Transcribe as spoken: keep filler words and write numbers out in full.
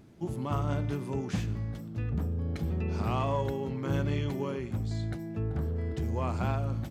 Move my devotion, how many ways do I have